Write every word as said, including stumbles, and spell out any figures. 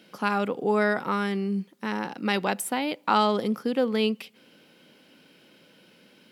Cloud or on uh, my website. I'll include a link